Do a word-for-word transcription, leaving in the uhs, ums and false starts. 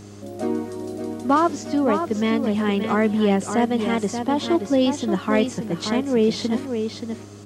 Bob Stewart, the man behind R B S seven, had a special place in the hearts of a generation of